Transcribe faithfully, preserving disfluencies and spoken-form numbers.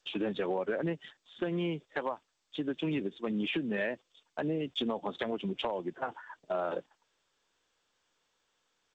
주된 제거를 아니 생이 해봐 지도 중에 됐어 니 슈네 아니 지노 화상고 좀 저기다 어